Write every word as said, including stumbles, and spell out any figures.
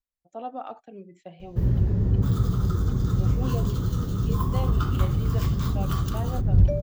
الطلبة أكتر ما بتفهّموا، المفهوم ده بيكون جدًا لذيذة في الشرح، فاهمة؟ ف